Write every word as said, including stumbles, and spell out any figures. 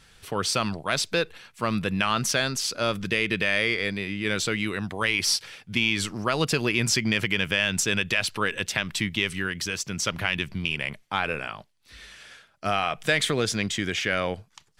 for some respite from the nonsense of the day-to-day. And, you know, so you embrace these relatively insignificant events in a desperate attempt to give your existence some kind of meaning. I don't know. Uh, thanks for listening to the show.